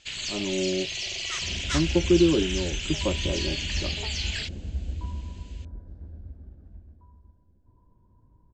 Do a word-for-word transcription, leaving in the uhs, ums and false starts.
あのー、韓国料理のクッパってあるじゃないですか。